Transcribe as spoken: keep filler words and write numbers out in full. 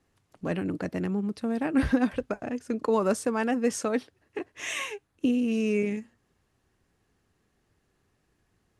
Bueno, nunca tenemos mucho verano, la verdad. Son como dos semanas de sol. Y